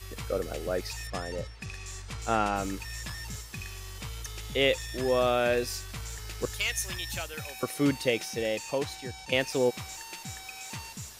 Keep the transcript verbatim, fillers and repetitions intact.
Go to my likes to find it. Um, it was... We're canceling each other over food takes today. Post your cancel